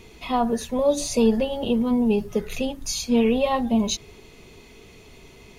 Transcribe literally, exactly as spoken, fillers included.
have smooth sailing even with the clipped Sharia benches.